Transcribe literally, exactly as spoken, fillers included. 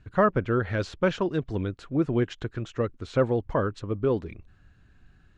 The carpenter has special implements with which to construct the several parts of a building.